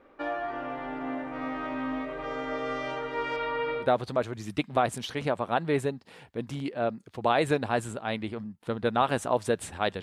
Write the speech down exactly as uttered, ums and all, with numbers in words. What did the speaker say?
Da wo zum Beispiel diese dicken weißen Striche auf der Runway sind, wenn die ähm, vorbei sind, heißt es eigentlich, und wenn man danach es aufsetzt, halt